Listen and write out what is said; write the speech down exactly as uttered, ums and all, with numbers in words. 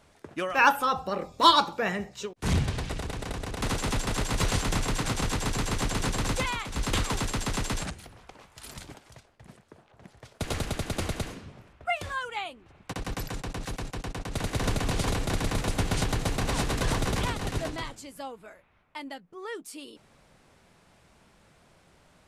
पैसा बर्बाद बहन चो। Is over and the blue team